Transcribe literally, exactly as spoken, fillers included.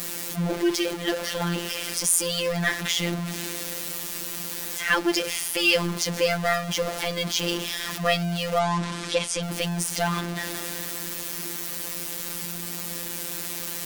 What would it look like to see you in action? How would it feel to be around your energy when you are getting things done?